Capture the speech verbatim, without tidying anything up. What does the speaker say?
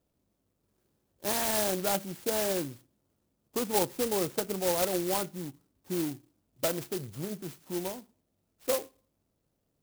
And Rashi says, first of all, similar. Second of all, I don't want you to, by mistake, drink this truma. So